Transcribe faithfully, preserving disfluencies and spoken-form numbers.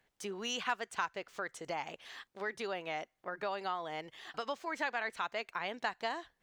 Do we have a topic for today? We're doing it. We're going all in. But before we talk about our topic, I am Becca.